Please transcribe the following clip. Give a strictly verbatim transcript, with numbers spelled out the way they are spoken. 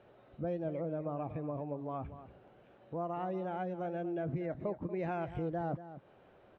بين العلماء رحمهم الله. ورأينا أيضا أن في حكمها خلاف،